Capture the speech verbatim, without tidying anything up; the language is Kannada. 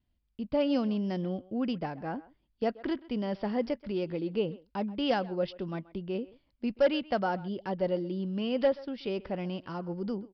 ಇಥೈಯೊನಿನ್ನನ್ನು ಊಡಿದಾಗ ಯಕೃತ್ತಿನ ಸಹಜ ಕ್ರಿಯೆಗಳಿಗೆ ಅಡ್ಡಿಯಾಗುವಷ್ಟು ಮಟ್ಟಿಗೆ ವಿಪರೀತವಾಗಿ ಅದರಲ್ಲಿ ಮೇದಸ್ಸು ಶೇಖರಣೆ ಆಗುವುದು